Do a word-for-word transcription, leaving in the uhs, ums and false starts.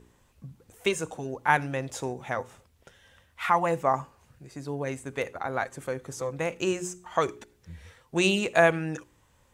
physical and mental health. However, this is always the bit that I like to focus on, there is hope. We, um,